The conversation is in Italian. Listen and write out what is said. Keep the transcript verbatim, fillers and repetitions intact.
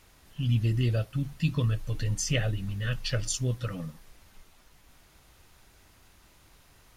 Li vedeva tutti come potenziali minacce al suo trono.